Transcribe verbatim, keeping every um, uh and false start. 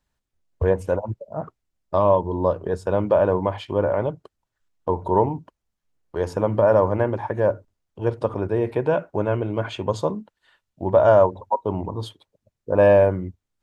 ويا سلام بقى. اه والله يا سلام بقى لو محشي ورق عنب او كرنب. ويا سلام بقى لو هنعمل حاجه غير تقليديه كده ونعمل محشي بصل وبقى وطماطم وبطاطس. سلام.